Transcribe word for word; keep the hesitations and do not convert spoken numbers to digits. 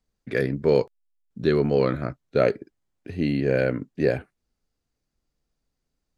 game, but they were more than happy. Like he, um, yeah.